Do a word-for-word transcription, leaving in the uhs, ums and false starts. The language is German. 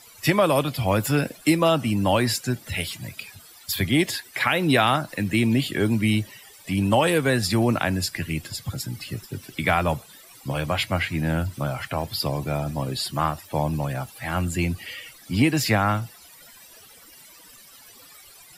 Thema lautet heute immer die neueste Technik. Es vergeht kein Jahr, in dem nicht irgendwie die neue Version eines Gerätes präsentiert wird. Egal ob neue Waschmaschine, neuer Staubsauger, neues Smartphone, neuer Fernsehen. Jedes Jahr